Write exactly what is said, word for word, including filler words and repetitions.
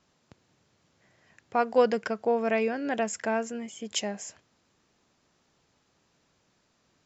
погода какого района рассказана сейчас